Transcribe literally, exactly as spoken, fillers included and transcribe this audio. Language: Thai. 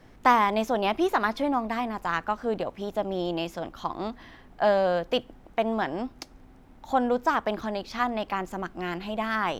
แต่ในส่วนนี้พี่สามารถช่วยน้องได้นะจ๊ะก็คือเดี๋ยวพี่จะมีในส่วนของเอ่อติดเป็นเหมือนคนรู้จักเป็นคอนเนคชันในการสมัครงานให้ได้